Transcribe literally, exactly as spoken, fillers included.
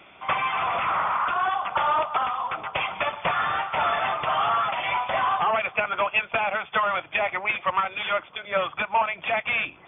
All right, it's time to go inside her story with Jackie Reed from our New York studios. Good morning, Jackie.